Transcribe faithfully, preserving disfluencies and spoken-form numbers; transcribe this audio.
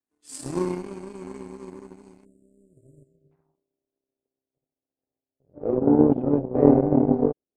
Those were days